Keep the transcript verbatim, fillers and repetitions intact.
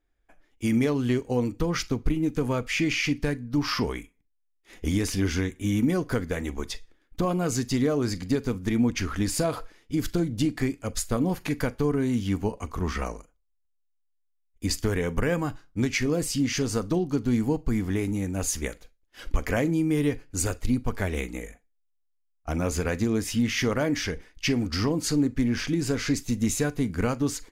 Имел ли он то, что принято вообще считать душой? Если же и имел когда-нибудь, то она затерялась где-то в дремучих лесах и в той дикой обстановке, которая его окружала. История Брэма началась еще задолго до его появления на свет, по крайней мере, за три поколения. Она зародилась еще раньше, чем Джонсоны перешли за шестидесятый градус